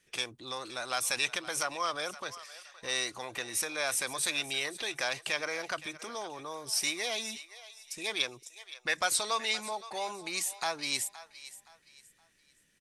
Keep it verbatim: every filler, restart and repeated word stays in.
que lo- la- las series que empezamos a ver, pues, eh, como quien dice, le hacemos seguimiento y cada vez que agregan capítulo, uno sigue ahí, sigue viendo. Me pasó lo mismo con Vis a Vis.